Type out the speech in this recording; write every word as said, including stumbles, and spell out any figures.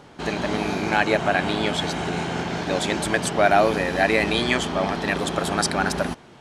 También un área para niños este, de doscientos metros cuadrados de, de área de niños. Vamos a tener dos personas que van a estar